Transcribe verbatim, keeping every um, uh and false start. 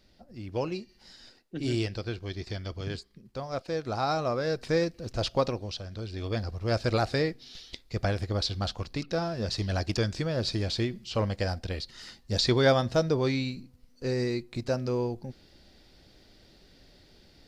y boli. Y entonces voy diciendo, pues tengo que hacer la A, la B, C, estas cuatro cosas. Entonces digo, venga, pues voy a hacer la C, que parece que va a ser más cortita, y así me la quito de encima, y así, y así, solo me quedan tres. Y así voy avanzando, voy eh, quitando